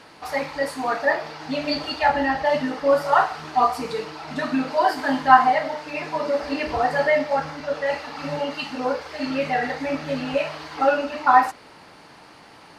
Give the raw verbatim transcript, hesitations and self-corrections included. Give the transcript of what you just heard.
Oxide plus water, ये मिलके क्या बनाता है, ग्लूकोज और ऑक्सीजन। जो ग्लूकोज बनता है वो पेड़ पौधों के लिए बहुत ज़्यादा इम्पोर्टेंट होता है, क्योंकि वो उनकी ग्रोथ के लिए, डेवलपमेंट के लिए और उनके पार्ट्स